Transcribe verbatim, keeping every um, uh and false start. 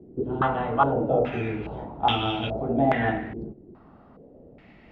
สุดท้ายในบ้านผมก็คือคุณแม่